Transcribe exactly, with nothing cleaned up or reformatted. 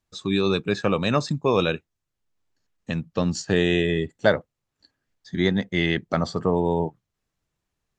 subido de precio a lo menos cinco dólares. Entonces, claro, si bien eh, para nosotros